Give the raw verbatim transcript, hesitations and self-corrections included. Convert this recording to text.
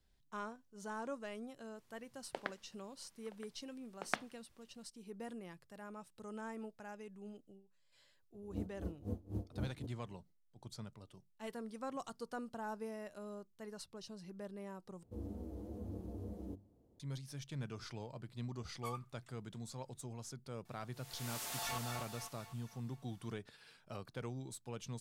A zároveň tady ta společnost je většinovým vlastníkem společnosti Hibernia, která má v pronájmu právě dům u, u Hibernů. A tam je taky divadlo, pokud se nepletu. A je tam divadlo a to tam právě tady ta společnost Hibernia provozuje. Musíme říct, ještě nedošlo, aby k němu došlo, tak by to musela odsouhlasit právě ta třináctičlenná rada Státního fondu kultury, kterou společnost